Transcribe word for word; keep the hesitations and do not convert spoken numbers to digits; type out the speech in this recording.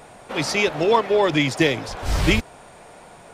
We see it more and more these days. These